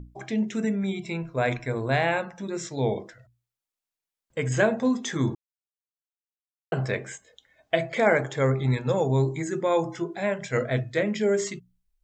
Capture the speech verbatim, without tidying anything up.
walked into the meeting like a lamb to the slaughter. Example two. Context. A character in a novel is about to enter a dangerous situation